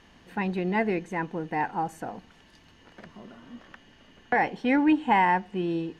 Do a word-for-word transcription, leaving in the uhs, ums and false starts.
Find you another example of that also. Hold on. All right, here we have the